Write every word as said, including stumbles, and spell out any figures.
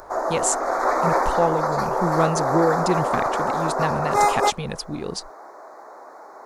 Yes, an appalling woman who runs a roaring dinner factory that used Namanet to catch me in its wheels.